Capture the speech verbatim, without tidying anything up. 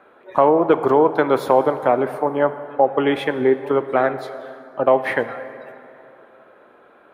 However, the growth in the Southern California population led to the plan's adoption.